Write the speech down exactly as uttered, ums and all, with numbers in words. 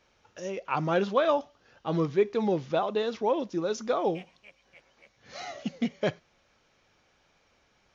Hey, I might as well. I'm a victim of Valdez royalty. Let's go.